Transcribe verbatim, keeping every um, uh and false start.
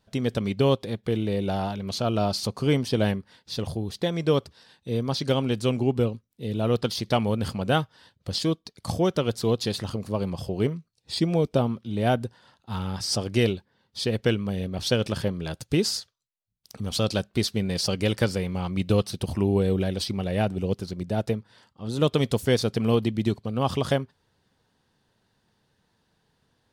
להתאים את המידות, אפל למשל לסוקרים שלהם שלחו שתי מידות, מה שגרם לג'ון גרובר לעלות על שיטה מאוד נחמדה, פשוט קחו את הרצועות שיש לכם כבר עם החורים, שימו אותם ליד הסרגל שאפל מאפשרת לכם להדפיס, היא מאפשרת להדפיס מין סרגל כזה עם המידות שתוכלו אולי לשים על היד ולראות איזה מידה אתם, אבל זה לא תמיד תופס, אתם לא יודעים בדיוק מה נוח לכם.